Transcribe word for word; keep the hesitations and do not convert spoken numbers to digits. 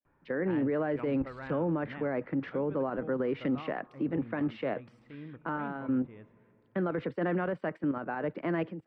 journey, realizing so much where I controlled a lot of relationships, even friendships, um, and loverships. And I'm not a sex and love addict, and I can